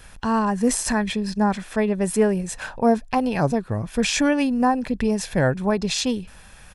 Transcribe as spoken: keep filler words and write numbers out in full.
Ah, this time she was not afraid of Azilia's, or of any other girl, for surely none could be as fair and white as she.